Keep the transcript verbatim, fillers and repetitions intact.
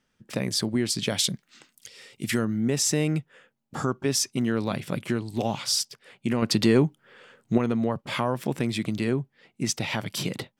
thing. It's a weird suggestion. If you're missing purpose in your life, like you're lost, you don't know what to do, one of the more powerful things you can do is to have a kid.